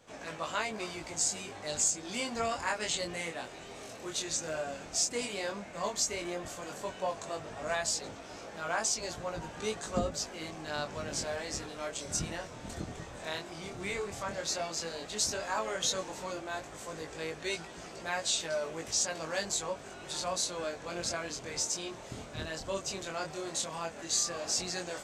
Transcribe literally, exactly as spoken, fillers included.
And behind me you can see El Cilindro Avellaneda, which is the stadium, the home stadium for the football club Racing. Now Racing is one of the big clubs in uh, Buenos Aires and in Argentina. And here we find ourselves uh, just an hour or so before the match, before they play a big match uh, with San Lorenzo, which is also a Buenos Aires-based team. And as both teams are not doing so hot this uh, season, they're